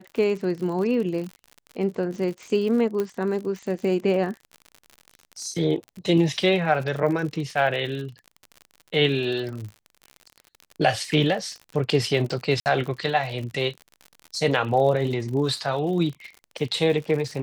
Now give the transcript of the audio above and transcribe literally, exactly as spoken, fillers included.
que eso es movible. Entonces, sí, me gusta, me gusta esa idea. Sí, tienes que dejar de romantizar el, el, las filas, porque siento que es algo que la gente se enamora y les gusta. Uy, qué chévere que me estén